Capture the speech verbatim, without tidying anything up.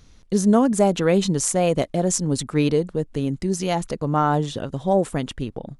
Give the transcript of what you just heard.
It is no exaggeration to say that Edison was greeted with the enthusiastic homage of the whole French people.